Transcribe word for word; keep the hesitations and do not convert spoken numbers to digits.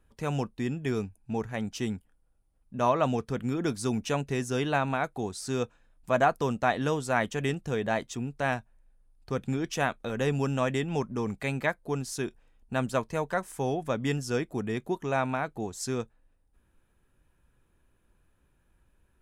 theo một tuyến đường, một hành trình. Đó là một thuật ngữ được dùng trong thế giới La Mã cổ xưa và đã tồn tại lâu dài cho đến thời đại chúng ta. Thuật ngữ trạm ở đây muốn nói đến một đồn canh gác quân sự nằm dọc theo các phố và biên giới của đế quốc La Mã cổ xưa.